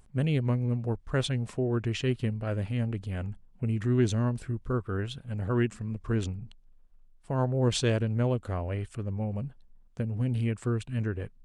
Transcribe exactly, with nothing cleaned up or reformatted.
Many among them were pressing forward to shake him by the hand again, when he drew his arm through Perker's and hurried from the prison, far more sad and melancholy for the moment than when he had first entered it.